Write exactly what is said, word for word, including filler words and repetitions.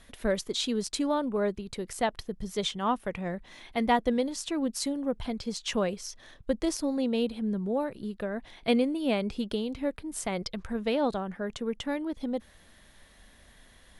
At first that she was too unworthy to accept the position offered her, and that the minister would soon repent his choice, but this only made him the more eager, and in the end he gained her consent and prevailed on her to return with him at